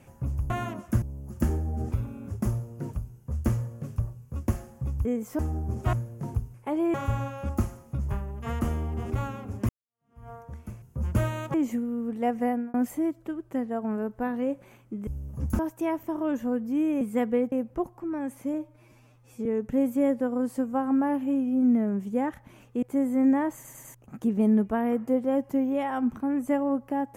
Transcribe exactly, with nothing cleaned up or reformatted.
Allez, je vous l'avais annoncé tout à l'heure, on va parler des sorties à faire aujourd'hui, Isabelle. Et pour commencer, j'ai le plaisir de recevoir Marilyn Viard et Tézénas qui viennent nous parler de l'atelier Empreinte zéro quatre.